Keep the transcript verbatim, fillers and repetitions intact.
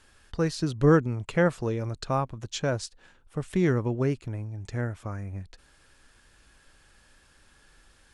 placed his burden carefully on the top of the chest for fear of awakening and terrifying it.